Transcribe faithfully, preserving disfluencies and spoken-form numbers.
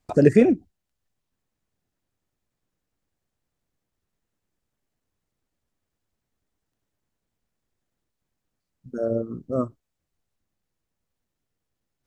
مختلفين. اه. آه.